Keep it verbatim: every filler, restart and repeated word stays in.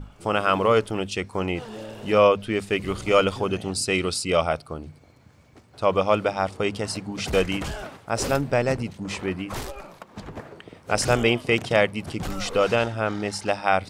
تلفن همراهتون رو چک کنید یا توی فکر و خیال خودتون سیر و سیاحت کنید. تا به حال به حرفای کسی گوش دادید؟ اصلا بلدید گوش بدید؟ اصلا به این فکر کردید که گوش دادن هم مثل حرف